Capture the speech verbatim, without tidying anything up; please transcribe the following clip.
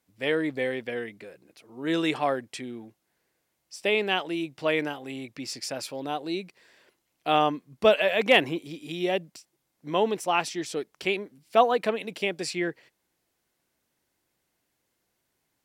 Very, very, very good. It's really hard to stay in that league, play in that league, be successful in that league. Um, but again, he, he he had moments last year, so it came felt like coming into camp this year.